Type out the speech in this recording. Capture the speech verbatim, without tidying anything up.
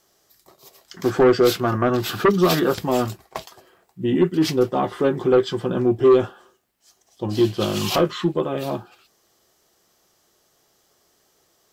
Bevor ich euch meine Meinung zum Film sage, erstmal wie üblich in der Dark Frame Collection von M O P. Darum geht es einem Halbschuber daher.